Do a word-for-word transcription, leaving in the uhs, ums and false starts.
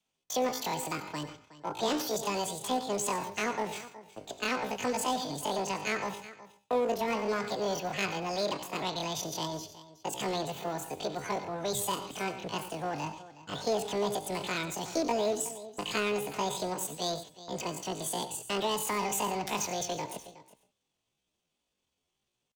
Too much choice at that point. What Piastri's done is he's taken himself out of out of the conversation. He's taken himself out of all the driver market news we'll have in the lead up to that regulation change that's coming into force that people hope will reset the current competitive order. And he is committed to McLaren, so he believes McLaren is the place he wants to be in twenty twenty-six. Andreas Seidel said in the press release we got to